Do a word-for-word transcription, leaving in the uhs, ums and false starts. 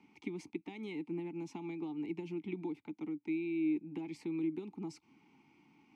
Такие воспитание — это, наверное, самое главное. И даже вот любовь, которую ты даришь своему ребенку, нас